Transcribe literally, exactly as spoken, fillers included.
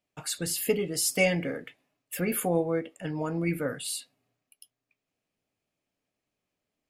was fitted as standard, three forward and one reverse.